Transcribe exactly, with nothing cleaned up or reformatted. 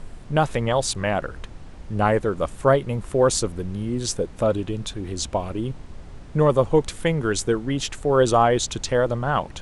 Nothing else mattered, neither the frightening force of the knees that thudded into his body, nor the hooked fingers that reached for his eyes to tear them out.